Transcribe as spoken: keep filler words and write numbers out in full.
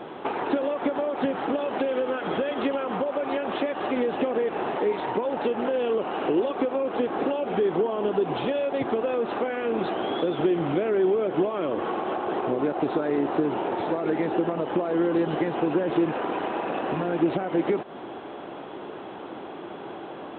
To Lokomotiv Plovdiv, and that Zengiman Boban Janchevsky has got it. It's Bolton nil, Lokomotiv Plovdiv one, and the journey for those fans has been very worthwhile. Well, we have to say it's uh, slightly against the run of play, really, and against possession. The manager's happy. Good.